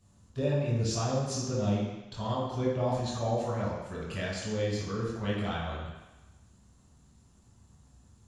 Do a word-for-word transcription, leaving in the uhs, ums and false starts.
Then, in the silence of the night, Tom clicked off his call for help for the castaways of Earthquake Island.